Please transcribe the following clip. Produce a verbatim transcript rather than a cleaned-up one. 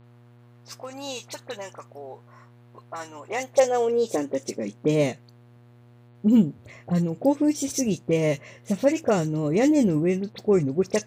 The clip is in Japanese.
そこにちょっとなんかこうあのやんちゃなお兄さんたちがいて、うん、あの興奮しすぎてサファリカーの屋根の上のところに登っちゃっ